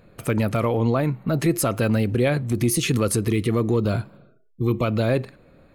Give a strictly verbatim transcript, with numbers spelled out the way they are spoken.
Дня Таро онлайн на тридцатое ноября две тысячи двадцать третьего года. Выпадает